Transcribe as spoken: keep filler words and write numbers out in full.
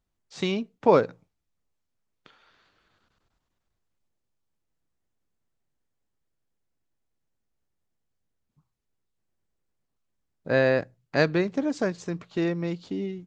Sim, pô, é, é bem interessante, assim, porque meio que